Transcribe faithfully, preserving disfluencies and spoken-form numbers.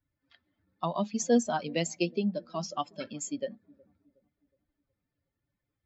Our officers are investigating the cause of the incident.